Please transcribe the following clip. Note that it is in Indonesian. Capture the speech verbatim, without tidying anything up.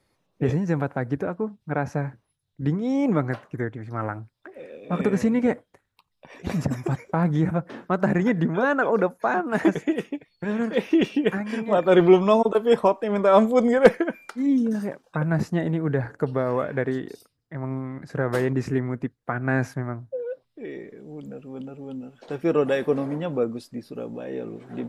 Biasanya jam empat pagi tuh aku ngerasa dingin banget gitu di Malang. Waktu kesini kayak ini jam empat pagi apa? Mataharinya di mana? Oh, udah panas. Anginnya. Matahari belum nongol tapi hotnya minta ampun gitu. Iya, kayak panasnya ini udah kebawa dari emang Surabaya diselimuti panas memang. Eh, benar benar benar. Tapi roda ekonominya bagus di Surabaya loh. Di